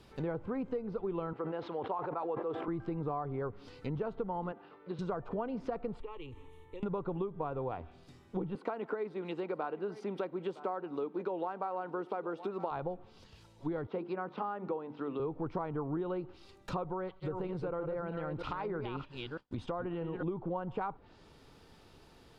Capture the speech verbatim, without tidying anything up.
And there are three things that we learn from this, and we'll talk about what those three things are here in just a moment. This is our twenty-second study in the book of Luke, by the way, which is kind of crazy when you think about it. It seems like we just started Luke. We go line by line, verse by verse through the Bible. We are taking our time going through Luke. We're trying to really cover it, the things that are there in their entirety. We started in Luke one chapter.